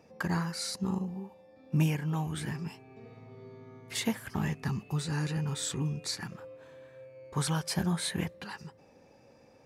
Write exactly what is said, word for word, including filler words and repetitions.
krásnou, mírnou zemi. Všechno je tam ozářeno sluncem, pozlaceno světlem.